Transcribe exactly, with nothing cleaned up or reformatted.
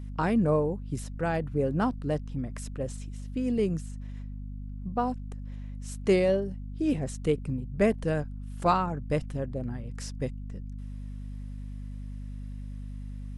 I know his pride will not let him express his feelings, but still he has taken it better, far better than I expected.